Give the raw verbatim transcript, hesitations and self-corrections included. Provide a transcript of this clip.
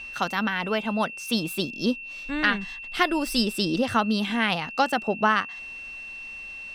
เขาจะมาด้วยทั้งหมดสี่สีอ่ะถ้าดูสี่สีที่เขามีให้อ่ะก็จะพบว่า